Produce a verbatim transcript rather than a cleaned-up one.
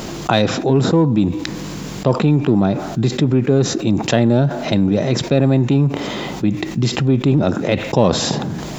I have also been talking to my distributors in China, and we are experimenting with distributing at cost.